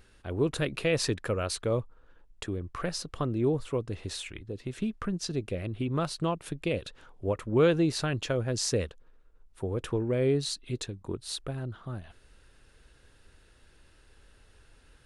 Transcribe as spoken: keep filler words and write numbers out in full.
I will take care, said Carrasco, to impress upon the author of the history that if he prints it again, he must not forget what worthy Sancho has said, for it will raise it a good span higher.